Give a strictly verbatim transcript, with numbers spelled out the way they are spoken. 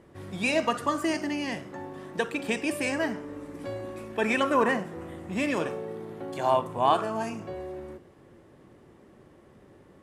ये बचपन से इतने ही है, जबकि खेती सेम है, पर ये लंबे हो रहे हैं, ये नहीं हो रहे। क्या बात है भाई।